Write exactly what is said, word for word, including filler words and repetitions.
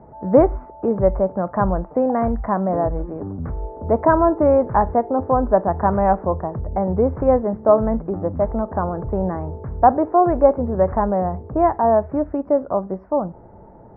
This is the Tecno Camon C nine camera review. The Camon series are Tecno phones that are camera focused, and this year's installment is the Tecno Camon C nine. But before we get into the camera, here are a few features of this phone.